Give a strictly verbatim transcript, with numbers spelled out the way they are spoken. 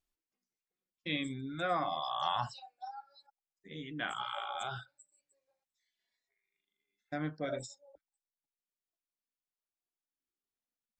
Y no, y no, ya me parece.